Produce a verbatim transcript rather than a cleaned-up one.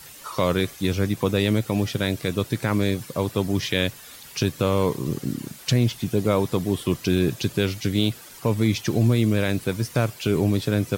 chorych, jeżeli podajemy komuś rękę, dotykamy w autobusie, czy to części tego autobusu, czy, czy też drzwi, po wyjściu umyjmy ręce, wystarczy umyć ręce